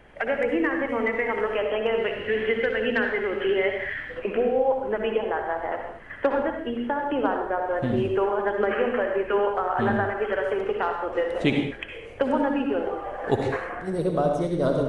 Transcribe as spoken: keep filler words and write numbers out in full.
अगर वही नाजिल होने पे हम लोग कहते हैं कि जिस पे वही नाजिल होती है वो नबी कहलाता है, तो हज़रत ईसा की वालिदा पर भी, तो हज़रत मरियम पर भी तो अल्लाह ताला की तरफ से इंकिशाफ होते थे, तो वो नबी क्यों है? ओके, देखिए बात यह है कि जहाँ तक